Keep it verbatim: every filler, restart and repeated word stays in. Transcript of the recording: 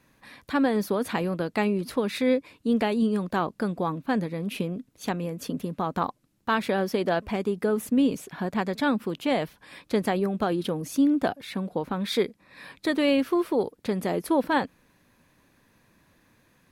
他们所采用的干预措施应该应用到更广泛的人群。下面请听报道。八十二岁的 Patty Goldsmith 和她的丈夫 Jeff 正在拥抱一种新的生活方式。这对夫妇正在做饭。